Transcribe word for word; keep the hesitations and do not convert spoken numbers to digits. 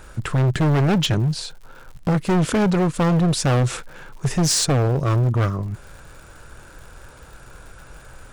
between two religions, Barkilphedro found himself with his soul on the ground.